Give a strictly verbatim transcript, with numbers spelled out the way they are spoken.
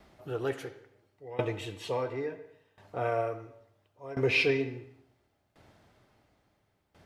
the electric windings inside here. Um, I machine